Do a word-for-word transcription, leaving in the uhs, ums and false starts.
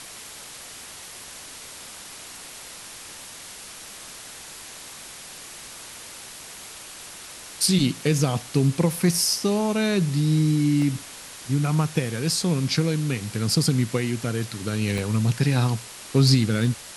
Sì, esatto, un professore di, di una materia, adesso non ce l'ho in mente, non so se mi puoi aiutare tu, Daniele, una materia così, veramente.